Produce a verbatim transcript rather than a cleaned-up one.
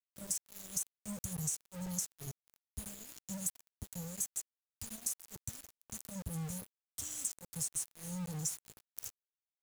los, los interesados, pues, pero hoy en este podcast queremos tratar de comprender qué es lo que sucede en Venezuela.